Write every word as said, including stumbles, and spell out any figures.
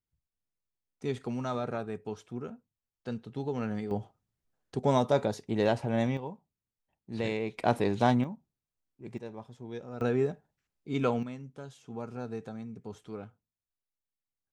Tienes como una barra de postura, tanto tú como el enemigo. Tú cuando atacas y le das al enemigo, Sí. le haces daño, le quitas baja su vi- barra de vida y lo aumentas su barra de también de postura.